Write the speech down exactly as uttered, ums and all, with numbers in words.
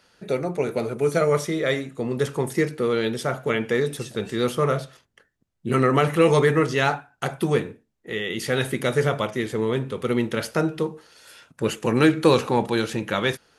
¿no? Porque cuando se produce algo así hay como un desconcierto en esas cuarenta y ocho, setenta y dos horas. Lo normal es que los gobiernos ya actúen eh, y sean eficaces a partir de ese momento. Pero mientras tanto, pues por no ir todos como pollos sin cabeza.